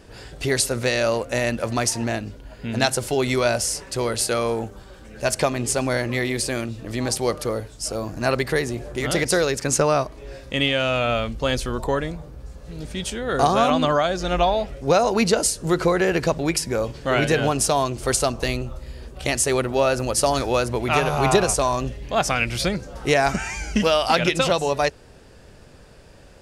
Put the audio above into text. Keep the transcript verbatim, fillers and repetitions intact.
Pierce the Veil, and Of Mice and Men. Mm-hmm. And that's a full U S tour, so that's coming somewhere near you soon if you missed Warped Tour. So, and that'll be crazy. Get your nice. tickets early, it's gonna sell out. Any uh, plans for recording in the future, or is um, that on the horizon at all? Well, we just recorded a couple weeks ago. Right, we did yeah. one song for something. Can't say what it was and what song it was, but we did ah. we did a song. Well, that's not interesting. Yeah. Well, I'll get in trouble us. if I